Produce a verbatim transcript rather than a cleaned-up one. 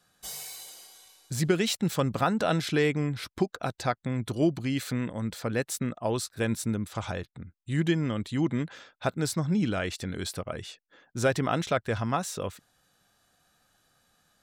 Sie berichten von Brandanschlägen, Spuckattacken, Drohbriefen und verletzten ausgrenzendem Verhalten. Jüdinnen und Juden hatten es noch nie leicht in Österreich. Seit dem Anschlag der Hamas auf